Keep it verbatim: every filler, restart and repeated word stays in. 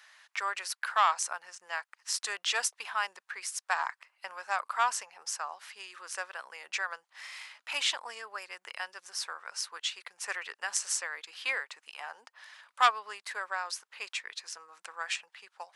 George's cross on his neck stood just behind the priest's back, and without crossing himself, he was evidently a German, patiently awaited the end of the service, which he considered it necessary to hear to the end, probably to arouse the patriotism of the Russian people.